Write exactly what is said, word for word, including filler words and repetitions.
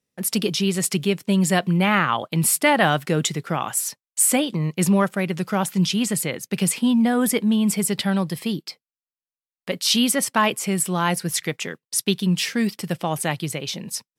wants to get Jesus to give things up now instead of go to the cross. Satan is more afraid of the cross than Jesus is because he knows it means his eternal defeat. But Jesus fights his lies with Scripture, speaking truth to the false accusations.